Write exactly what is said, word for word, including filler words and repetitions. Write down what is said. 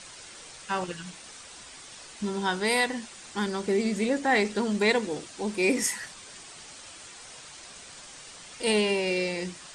Ah, bueno, vamos a ver. Ah, no, qué difícil está esto. ¿Es un verbo o qué es? Eh,